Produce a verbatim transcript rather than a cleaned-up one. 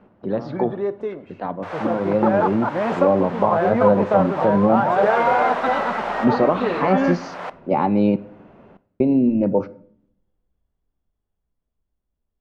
Klasiko. بتاع برشلونه وريال مدريد ولا أربعة ثلاثة لسه من يوم. بصراحه حاسس يعني ان برشلونه